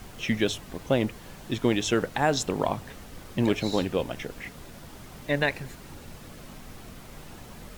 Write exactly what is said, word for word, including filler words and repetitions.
which you just proclaimed, is going to serve as the rock in yes. which I'm going to build my church. And that can